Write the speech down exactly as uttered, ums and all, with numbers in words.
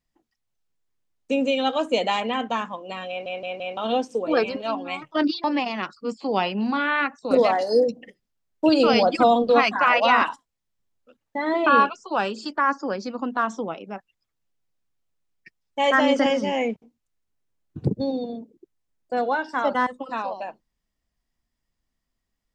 จริงๆแล้วก็เสียดายหน้าตาของนางไงเนเนเนน้องก็สวยสวยไงจริงๆนึกออกไหมนะตอนที่พ่อแมนอ่ะคือสวยมากสวยแบบสวยผู้หญิงหัวสวยหยุดทองตัวหายใจขาวอ่ะอ่ะใช่ตาก็สวยชีตาสวยชีเป็นคนตาสวยแบบใช่ตาใช่ใช่ใช่มีเสน่ห์อืมแต่ว่าข่าวเสียดายคนสวยข่าวแบบ